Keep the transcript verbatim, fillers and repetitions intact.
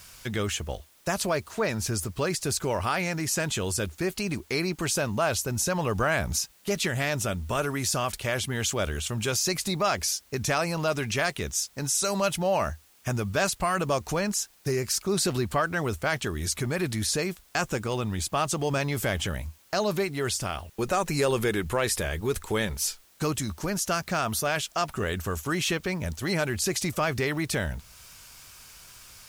negotiable. That's why Quince is the place to score high-end essentials at fifty to eighty percent less than similar brands. Get your hands on buttery soft cashmere sweaters from just sixty bucks, Italian leather jackets, and so much more. And the best part about Quince, they exclusively partner with factories committed to safe, ethical, and responsible manufacturing. Elevate your style without the elevated price tag with Quince. Go to quince.com slash upgrade for free shipping and three sixty-five day return.